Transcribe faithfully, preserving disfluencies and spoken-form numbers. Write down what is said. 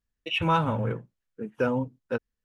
chimarrão, eu. Então,